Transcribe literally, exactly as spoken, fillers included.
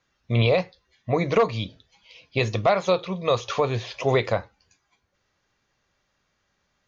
Mnie, mój drogi, jest bardzo trudno stworzyć z człowieka.